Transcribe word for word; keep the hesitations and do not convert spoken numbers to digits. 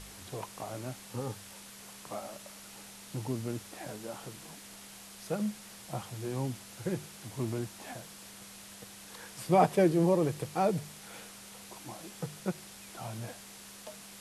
نتوقع انا نتوقع نقول بالاتحاد اخر يوم. سم اخر يوم نقول بالاتحاد. سمعت يا جمهور الاتحاد؟ طالع